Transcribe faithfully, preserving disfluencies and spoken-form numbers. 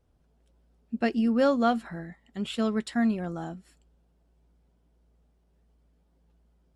But you will love her, and she'll return your love.